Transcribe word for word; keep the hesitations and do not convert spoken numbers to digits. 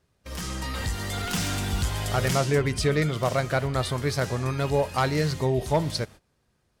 Además, Leo Biccioli nos va a arrancar una sonrisa con un nuevo Aliens Go Home.